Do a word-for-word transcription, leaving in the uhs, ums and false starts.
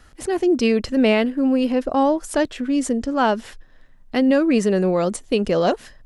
is nothing due to the man whom we have all such reason to love, and no reason in the world to think ill of.